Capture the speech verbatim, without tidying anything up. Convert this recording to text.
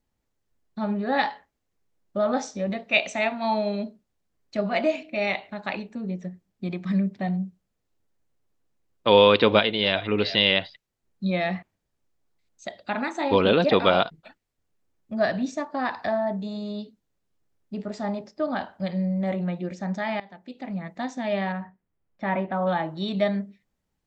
Alhamdulillah lolos, ya udah kayak saya mau coba deh kayak kakak itu gitu, jadi panutan. Oh, coba ini ya, lulusnya ya. Ya, sa- karena saya Boleh lah pikir coba. awal nggak bisa Kak, eh, di di perusahaan itu tuh nggak nggak nerima jurusan saya, tapi ternyata saya cari tahu lagi dan